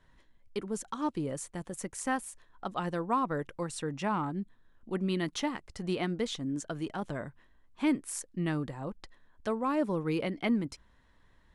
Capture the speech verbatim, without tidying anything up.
It was obvious that the success of either Robert or Sir John would mean a check to the ambitions of the other, hence, no doubt, the rivalry and enmity.